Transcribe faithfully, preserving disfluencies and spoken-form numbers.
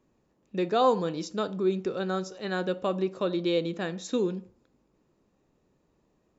the government is not going to announce another public holiday anytime soon